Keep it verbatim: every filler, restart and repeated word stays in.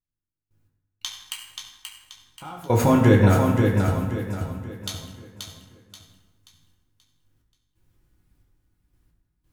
Half of hundred na hundred na hundred na hundred na.